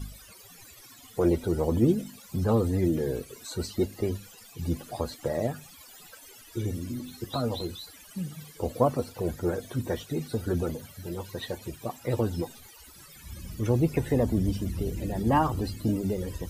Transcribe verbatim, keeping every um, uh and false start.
On est aujourd'hui dans une société dite prospère et c'est pas heureuse. Mmh. Pourquoi? Parce qu'on peut tout acheter sauf le bonheur. Le bonheur ne s'achète pas, heureusement. Aujourd'hui, que fait la publicité? Elle a l'art de stimuler l'incertitude.